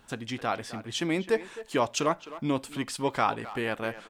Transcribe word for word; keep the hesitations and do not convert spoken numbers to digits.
digitale semplicemente, chiocciola Notflix vocale per